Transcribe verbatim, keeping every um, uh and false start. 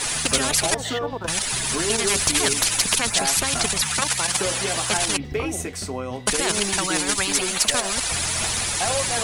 But I'll also bring with you potential site to this profile. So if you have a highly basic soil, then you need to raising its tone.